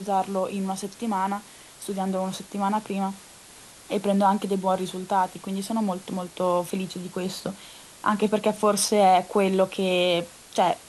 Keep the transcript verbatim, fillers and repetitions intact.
usarlo in una settimana, studiandolo una settimana prima, e prendo anche dei buoni risultati, quindi sono molto molto felice di questo, anche perché forse è quello che, cioè,